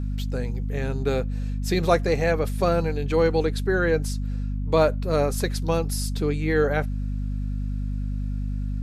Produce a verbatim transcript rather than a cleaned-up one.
thing, and uh, seems like they have a fun and enjoyable experience, but uh, six months to a year after